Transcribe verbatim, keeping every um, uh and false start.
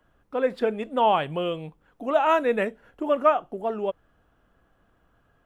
ก็เลยเชิญนิดหน่อยมึงกูเลยอ่ะไหนๆทุกคนก็กูก็รวม